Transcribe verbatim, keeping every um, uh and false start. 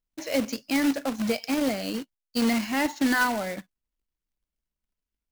at the end of the alley in a half an hour.